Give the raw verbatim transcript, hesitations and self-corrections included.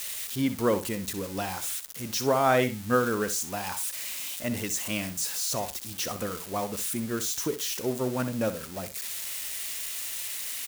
He broke into a laugh, a dry, murderous laugh, and his hands sought each other while the fingers twitched over one another like